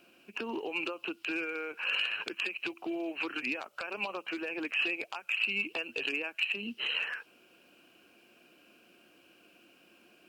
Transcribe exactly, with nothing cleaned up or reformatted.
Omdat het, uh, het zegt ook over ja, karma, dat wil eigenlijk zeggen actie en reactie.